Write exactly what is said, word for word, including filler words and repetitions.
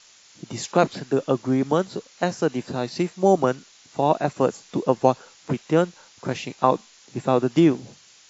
He describes the agreement as a decisive moment for efforts to avoid Britain crashing out without a deal.